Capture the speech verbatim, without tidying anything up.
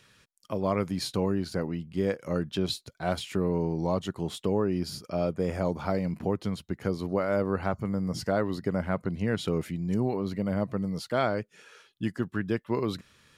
a lot of these stories that we get are just astrological stories. Uh, they held high importance because of whatever happened in the sky was going to happen here. So if you knew what was going to happen in the sky, you could predict what was